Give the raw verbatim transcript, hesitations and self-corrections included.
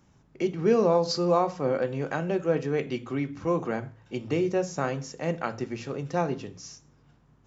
It will also offer a new undergraduate degree program in data science and artificial intelligence.